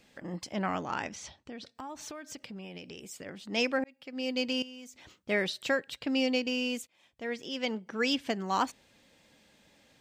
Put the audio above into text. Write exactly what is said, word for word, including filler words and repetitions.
in our lives. There's all sorts of communities. There's neighborhood communities. There's church communities. There's even grief and loss